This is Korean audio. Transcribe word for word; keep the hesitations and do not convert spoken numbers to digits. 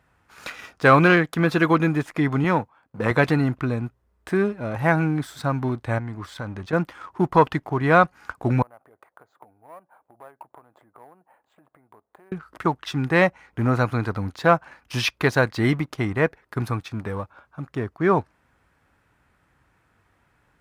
자, 오늘 김현철의 골든디스크 이 부는요. 메가젠 임플란트, 어, 해양수산부 대한민국 수산대전, 후퍼업틱 코리아, 공무원 합격 캐커스 공무원, 모바일 쿠폰은 즐거운 슬핑보트, 흑표침대, 르노삼성자동차, 주식회사 제이비케이랩, 금성침대와 함께했고요.